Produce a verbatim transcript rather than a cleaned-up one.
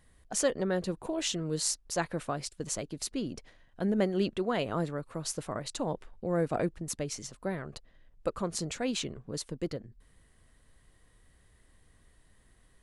A certain amount of caution was sacrificed for the sake of speed, and the men leaped away either across the forest top or over open spaces of ground, but concentration was forbidden.